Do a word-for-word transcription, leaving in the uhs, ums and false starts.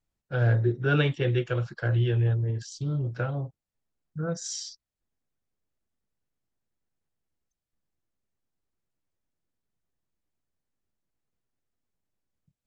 é, d- dando a entender que ela ficaria, né, meio assim e tal. Mas,